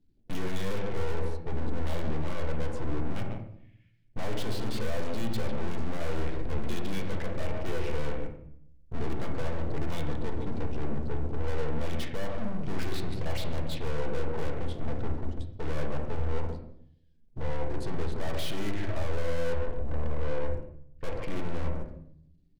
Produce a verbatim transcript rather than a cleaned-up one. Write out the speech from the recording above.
pionier, boli sme mali doma dvadsaťjeden. Naučil som sa jazdiť a boli sme aj v dedine taká partia, že boli tam chalani, ktorí mali motorku, takže mi to fungovalo od malička. Využil som strašne mať veľkú japonskú motorku, čo sa povedal na pohľad. No, keď som bol starší, ale predtým